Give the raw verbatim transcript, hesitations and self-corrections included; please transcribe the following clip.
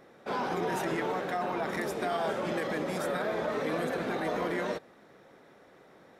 donde se llevó a cabo la gesta independentista en nuestro territorio.